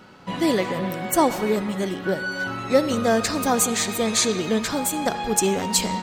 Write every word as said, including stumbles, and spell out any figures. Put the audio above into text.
为了人民造福人民的理论。人民的创造性实践是理论创新的不竭源泉。